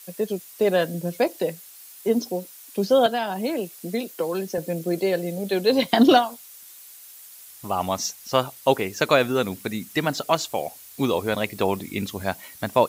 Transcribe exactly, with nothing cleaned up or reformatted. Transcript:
Det, du, det er da den perfekte intro. Du sidder der og er helt vildt dårlig til at finde på idéer lige nu. Det er jo det, det handler om. Vamos. Så, okay, så går jeg videre nu. Fordi det man så også får, ud over at høre en rigtig dårlig intro her, man får